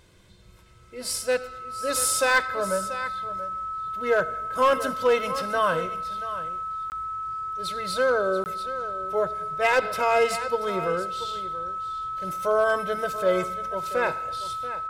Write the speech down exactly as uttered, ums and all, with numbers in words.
is that this sacrament that we are contemplating tonight is reserved for baptized believers confirmed in the faith professed.